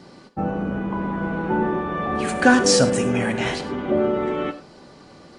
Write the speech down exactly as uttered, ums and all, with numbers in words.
You've got something, Marinette.